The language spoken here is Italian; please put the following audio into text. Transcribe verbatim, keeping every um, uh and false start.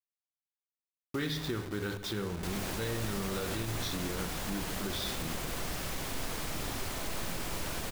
Queste operazioni rendono l'agenzia più flessibile.